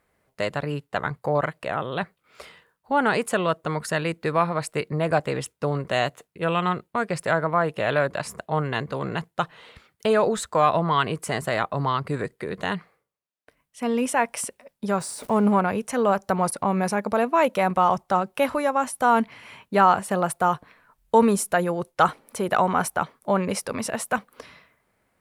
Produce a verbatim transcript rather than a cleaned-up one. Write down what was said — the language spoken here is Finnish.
teitä riittävän korkealle. Huonoon itseluottamukseen liittyy vahvasti negatiiviset tunteet, jolloin on oikeasti aika vaikea löytää sitä onnen tunnetta. Ei ole uskoa omaan itseensä ja omaan kyvykkyyteen. Sen lisäksi, jos on huono itseluottamus, on myös aika paljon vaikeampaa ottaa kehuja vastaan ja sellaista omistajuutta siitä omasta onnistumisesta.